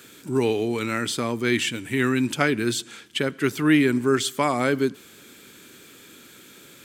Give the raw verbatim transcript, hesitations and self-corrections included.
role in our salvation. Here in Titus chapter three and verse five, it